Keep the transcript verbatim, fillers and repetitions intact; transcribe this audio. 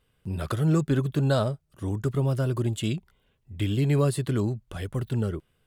నగరంలో పెరుగుతున్న రోడ్డు ప్రమాదాల గురించి ఢిల్లీ నివాసితులు భయపడుతున్నారు.